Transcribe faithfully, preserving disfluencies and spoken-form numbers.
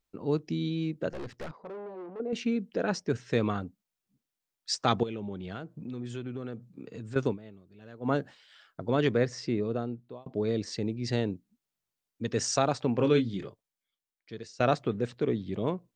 Ότι τα τελευταία χρόνια η Ομόνοια έχει τεράστιο θέμα στα ΑΠΟΕΛ Ομόνοια. Νομίζω ότι τούτο είναι ε, δεδομένο. Δηλαδή, ακόμα, ακόμα και πέρσι, όταν το ΑΠΟΕΛ σε νίκησε με τεσσάρα στον πρώτο γύρο και τεσσάρα στον δεύτερο γύρο,